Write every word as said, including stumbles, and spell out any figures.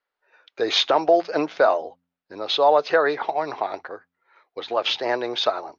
They stumbled and fell, and the solitary horn-honker was left standing silent.